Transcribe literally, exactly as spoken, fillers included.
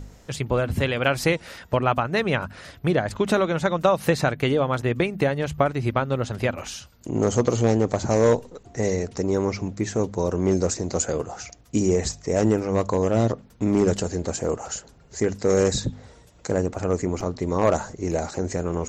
sin poder celebrarse por la pandemia. Mira, escucha lo que nos ha contado César, que lleva más de veinte años participando en los encierros. Nosotros el año pasado eh, teníamos un piso por mil doscientos euros y este año nos va a cobrar mil ochocientos euros. Cierto es que el año pasado lo hicimos a última hora y la agencia no nos